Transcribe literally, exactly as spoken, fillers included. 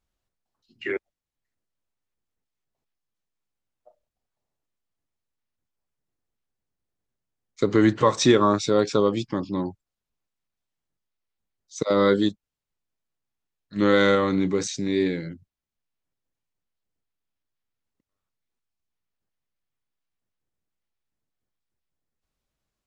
Que- Ça peut vite partir, hein. C'est vrai que ça va vite maintenant. Ça va vite. Ouais, on est bassiné. euh.